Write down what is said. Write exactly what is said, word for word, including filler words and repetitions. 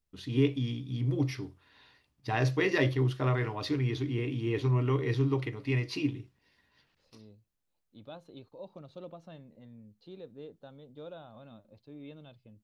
sí, y, y mucho. Ya después ya hay que buscar la renovación y eso, y, y eso no es lo, eso es lo que no tiene Chile. Sí. Y pasa, y ojo, no solo pasa en, en Chile, de, también yo ahora, bueno, estoy viviendo en Argentina.